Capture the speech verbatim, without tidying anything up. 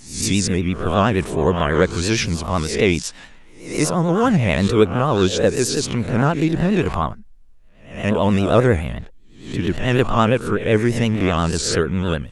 These may be provided for by requisitions upon the states, is on the one hand to acknowledge that this system cannot be depended upon, and on the other hand, to depend upon it for everything beyond a certain limit.